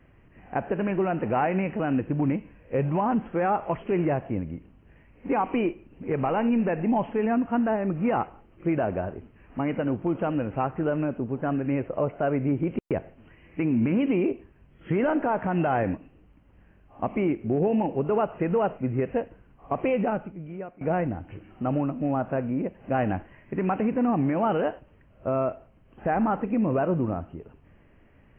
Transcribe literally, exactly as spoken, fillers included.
ඇත්තටම මේගොල්ලන්ට ගායනය කරන්න තිබුණේ ඇඩ්වාන්ස් ෆෙයා ඔස්ට්‍රේලියා කියන ගී. ඉතින් අපි ඒ බලන් ඉඳද්දිම ඔස්ට්‍රේලියානු කණ්ඩායම ගියා ක්‍රීඩාගාරේ. මම හිතන්නේ උපුල් චන්දන සාක්ෂි දරන උපුල් චන්දනේ අවස්ථාවේදී හිටියා. ඉතින් මෙහිදී ශ්‍රී ලංකා කණ්ඩායම අපි බොහොම උදවත් තෙදවත් විදිහට අපේ ජාතික ගීය අපි ගායනා කළා. නමෝ නමෝ මාතා ගීය ගායනා. ඉතින් මට හිතෙනවා මෙවර සෑම අතකින්ම වැරදුනා කියලා.